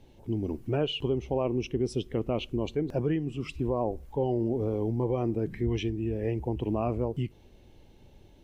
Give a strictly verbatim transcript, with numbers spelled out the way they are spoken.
número um. Mas podemos falar nos cabeças de cartaz que nós temos. Abrimos o festival com uh, uma banda que hoje em dia é incontornável e